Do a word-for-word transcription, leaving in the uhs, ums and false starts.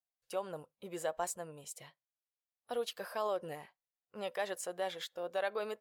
темном и безопасном месте. Ручка холодная. Мне кажется даже, что дорогой металл